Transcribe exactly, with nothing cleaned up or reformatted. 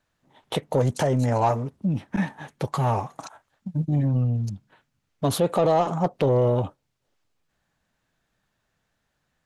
結構痛い目を遭うとか、うん。まあ、それから、あと、